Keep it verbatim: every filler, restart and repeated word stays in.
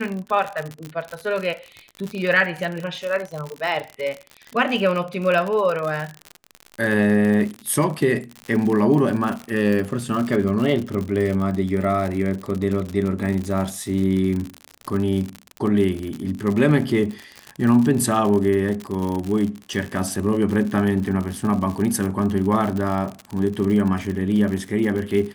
non importa, importa solo che tutti gli orari siano, le fasce orarie siano coperte. Guardi che è un ottimo lavoro, eh. Eh, so che è un buon lavoro, eh, ma eh, forse non ho capito, non è il problema degli orari, ecco, dello- dell'organizzarsi con i colleghi. Il problema è che io non pensavo che, ecco, voi cercasse proprio prettamente una persona banconista per quanto riguarda, come ho detto prima, macelleria, pescheria, perché